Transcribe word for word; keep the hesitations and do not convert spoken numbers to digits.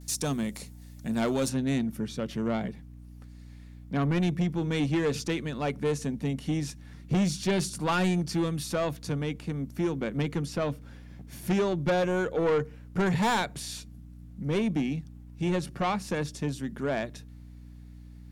stomach, and I wasn't in for such a ride. Now, many people may hear a statement like this and think he's he's just lying to himself to make him feel better, make himself feel better, or perhaps, maybe, he has processed his regret